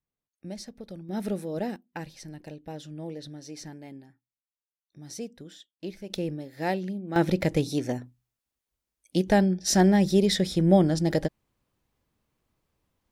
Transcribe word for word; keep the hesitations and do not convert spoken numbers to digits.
Μέσα από τον μαύρο βορρά άρχισαν να καλπάζουν όλες μαζί σαν ένα. Μαζί τους ήρθε και η μεγάλη μαύρη καταιγίδα. Ήταν σαν να γύρισε ο χειμώνας να κατα...